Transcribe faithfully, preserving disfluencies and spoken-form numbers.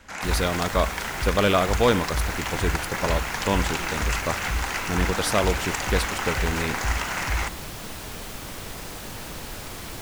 Ja se on aika, se on välillä aika voimakastakin positiivista palautetta ton suhteen, koska no niin kuin tässä aluksi keskusteltiin, niin